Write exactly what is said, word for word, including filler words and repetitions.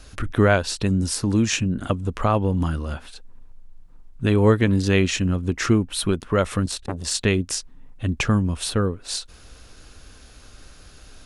progressed in the solution of the problem I left. The organization of the troops with reference to the states and term of service.